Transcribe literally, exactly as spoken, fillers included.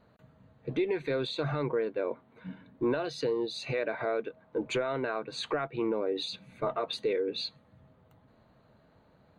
He didn't feel so hungry, though, not since he'd heard a drawn-out scraping noise from upstairs.